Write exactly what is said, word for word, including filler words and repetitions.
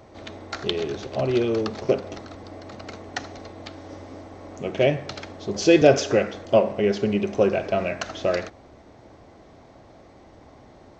is audio clip. Okay, so let's save that script. Oh, I guess we need to play that down there. Sorry.